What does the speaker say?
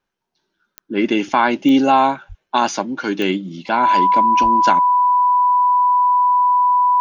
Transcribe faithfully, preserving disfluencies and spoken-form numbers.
你哋快啲啦!阿嬸佢哋而家喺金鐘站